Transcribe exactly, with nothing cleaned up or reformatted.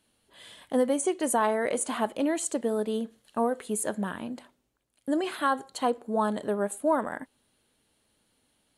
And the basic desire is to have inner stability or peace of mind. And then we have type one, the reformer.